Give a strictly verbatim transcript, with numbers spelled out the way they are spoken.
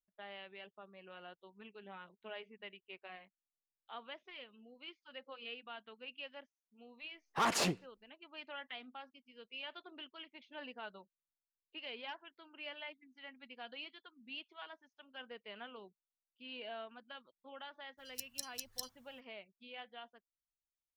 बताया अभी alpha male वाला, तो बिल्कुल हाँ थोड़ा इसी तरीके का है। अब वैसे मूवीज तो देखो यही बात हो गई कि अगर मूवीज हाँ जी। ऐसे होते हैं ना कि भाई थोड़ा टाइम पास की चीज होती है, या तो तुम बिल्कुल ही फिक्शनल दिखा दो, ठीक है, या फिर तुम रियल लाइफ इंसिडेंट भी दिखा दो। ये जो तुम बीच वाला सिस्टम कर देते हैं ना लोग, कि अ, मतलब थोड़ा सा ऐसा लगे कि हाँ ये पॉसिबल है, किया जा सकता